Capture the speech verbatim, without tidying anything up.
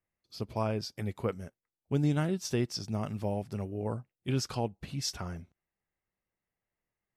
supplies, and equipment. When the United States is not involved in a war, it is called peacetime.